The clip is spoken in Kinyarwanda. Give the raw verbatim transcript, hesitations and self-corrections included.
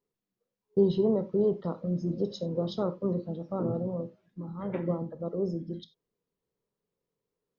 Iyi filime kuyita ‘Unzi igice’ ngo yashakaga kumvikanisha ko abantu bari mu mahanga u Rwanda baruzi igice